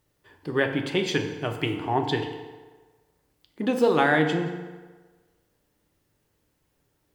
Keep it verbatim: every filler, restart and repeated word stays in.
The reputation of being haunted. It is a large and